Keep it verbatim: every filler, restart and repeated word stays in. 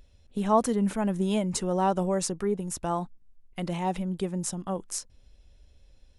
He halted in front of the inn to allow the horse a breathing spell, and to have him given some oats.